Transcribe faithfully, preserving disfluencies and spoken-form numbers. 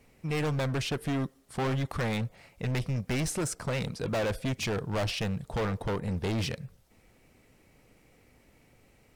NATO membership for Ukraine and making baseless claims about a future Russian quote-unquote invasion.